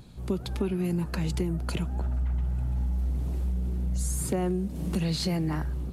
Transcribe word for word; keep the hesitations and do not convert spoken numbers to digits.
Podporuje na každém kroku. Jsem držena.